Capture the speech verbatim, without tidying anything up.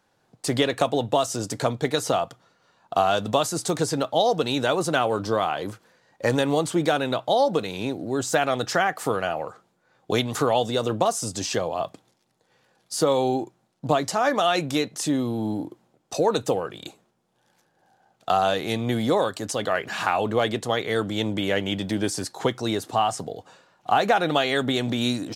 to get a couple of buses to come pick us up. Uh, the buses took us into Albany. That was an hour drive. And then once we got into Albany, we're sat on the track for an hour, waiting for all the other buses to show up. So by the time I get to Port Authority uh, in New York, it's like, all right, how do I get to my Airbnb? I need to do this as quickly as possible. I got into my Airbnb